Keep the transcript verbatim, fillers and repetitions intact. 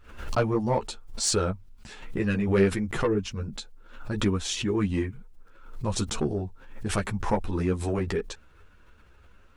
I will not, sir, in any way of encouragement, I do assure you. Not at all, if I can properly avoid it.